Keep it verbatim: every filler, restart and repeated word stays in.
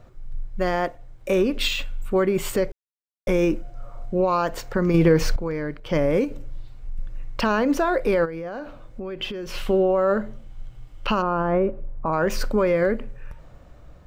that H, forty-six point eight watts per meter squared K, times our area, which is four pi r squared,